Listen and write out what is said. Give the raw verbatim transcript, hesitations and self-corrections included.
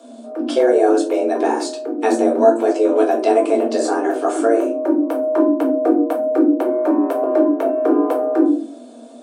Curio's being the best, as they work with you with a dedicated designer for free.